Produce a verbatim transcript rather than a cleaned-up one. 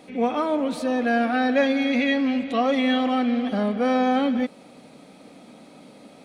وأرسل عليهم طيرا أبابيل